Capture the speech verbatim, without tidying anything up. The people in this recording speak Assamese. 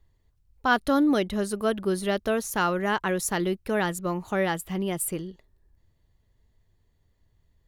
পাটন মধ্যযুগত গুজৰাটৰ চাৱড়া আৰু চালুক্য ৰাজবংশৰ ৰাজধানী আছিল।